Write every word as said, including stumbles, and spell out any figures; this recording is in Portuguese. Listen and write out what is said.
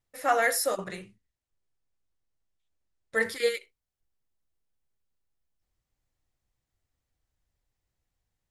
falar sobre, porque